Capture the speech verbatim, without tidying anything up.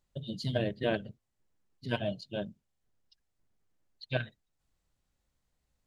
ใช่ใช่ใช่ใช่ใช่ใช่